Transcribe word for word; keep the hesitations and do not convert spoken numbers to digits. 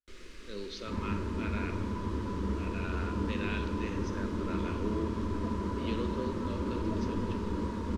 se usa más para, para hacer arte, o sea, para la U, y yo lo, to- lo, lo utilizo mucho.